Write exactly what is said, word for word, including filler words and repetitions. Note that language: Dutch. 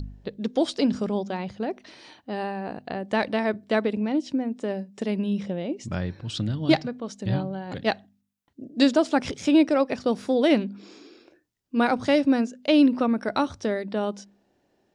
de, de post ingerold eigenlijk. Uh, uh, daar, daar, daar ben ik management uh, trainee geweest. Bij PostNL? Ja, bij PostNL. Ja, uh, okay. ja. Dus dat vlak ging ik er ook echt wel vol in. Maar op een gegeven moment, één, kwam ik erachter dat